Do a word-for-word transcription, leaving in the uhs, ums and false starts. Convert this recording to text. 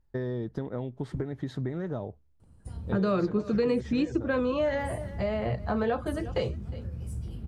é, tem, é um custo-benefício bem legal. É, Adoro. você consegue Custo-benefício, pra mim, é, é a melhor coisa que tem.